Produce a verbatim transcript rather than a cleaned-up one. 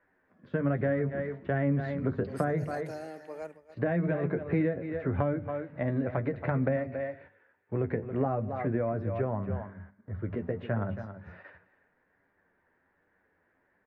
sermon I gave, James looks at faith. Today we're going to look at Peter through hope, and if I get to come back, we'll look at love through the eyes of John, if we get that chance.